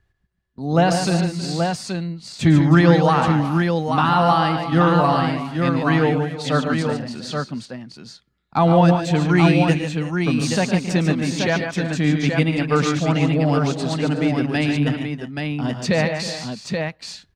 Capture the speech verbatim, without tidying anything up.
lessons, lessons to, to real, real life, to real life, my life, your life, your and real circumstances. circumstances. I want to read from Second Timothy chapter two, beginning in verse twenty-one, which is going to be the main text.